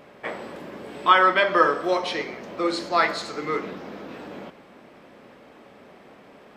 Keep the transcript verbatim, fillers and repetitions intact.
I remember watching those flights to the moon.